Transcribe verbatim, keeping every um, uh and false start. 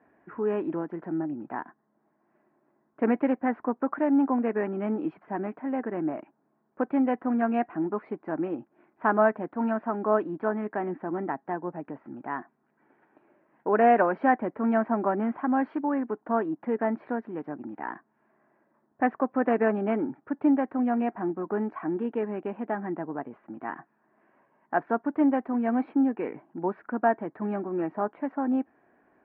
후에 이루어질 전망입니다. 드미트리 페스코프 크렘린 공대변인은 이십삼일 텔레그램에 푸틴 대통령의 방북 시점이 삼월 대통령 선거 이전일 가능성은 낮다고 밝혔습니다. 올해 러시아 대통령 선거는 삼월 십오일부터 이틀간 치러질 예정입니다. 페스코프 대변인은 푸틴 대통령의 방북은 장기 계획에 해당한다고 말했습니다. 앞서 푸틴 대통령은 십육일 모스크바 대통령궁에서 최선희